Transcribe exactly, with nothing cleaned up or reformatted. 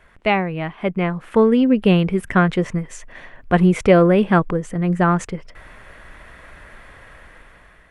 Varia had now fully regained his consciousness, but he still lay helpless and exhausted.